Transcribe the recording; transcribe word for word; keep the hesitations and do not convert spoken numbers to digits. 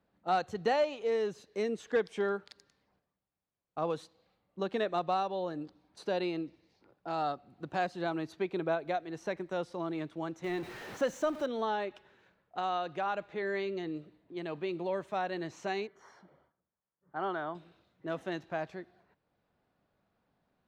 Uh, today is in Scripture. I was looking at my Bible and studying uh, the passage I'm speaking about. It got me to Second Thessalonians one ten. It says something like uh, God appearing and, you know, being glorified in His saints. I don't know. No offense, Patrick.